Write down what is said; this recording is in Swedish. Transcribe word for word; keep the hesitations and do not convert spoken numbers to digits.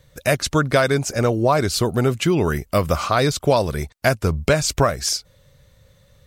Expert guidance and a wide assortment of jewelry of the highest quality at the best price.